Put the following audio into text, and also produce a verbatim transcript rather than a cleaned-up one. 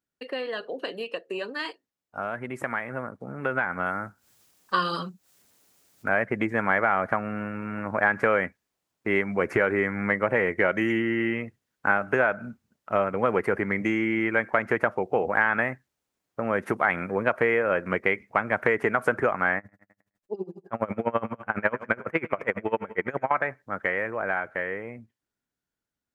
cây là cũng phải đi cả tiếng đấy. Ờ, thì đi xe máy thôi mà, cũng đơn giản mà. Ờ. Đấy, thì đi xe máy vào trong Hội An chơi. Thì buổi chiều thì mình có thể kiểu đi... À, tức là... Ờ, đúng rồi, buổi chiều thì mình đi loanh quanh chơi trong phố cổ Hội An ấy. Xong rồi chụp ảnh, uống cà phê ở mấy cái quán cà phê trên nóc sân thượng này. Ừ. Xong rồi mua... À, nếu, nếu có thích thì có thể mua mấy cái nước mót ấy. Mà cái gọi là cái...